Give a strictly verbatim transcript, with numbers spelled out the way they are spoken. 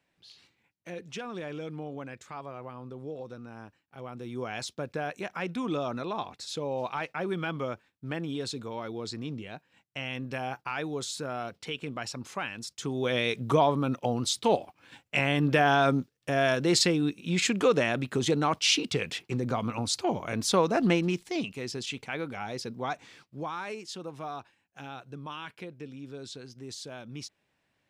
Uh, generally, I learn more when I travel around the world than uh, around the U S. But uh, yeah, I do learn a lot. So I, I remember many years ago, I was in India, and uh, I was uh, taken by some friends to a government-owned store. And um, uh, they say, you should go there because you're not cheated in the government-owned store. And so that made me think, as a Chicago guy, I said, why, why sort of uh, uh, the market delivers us this uh, mis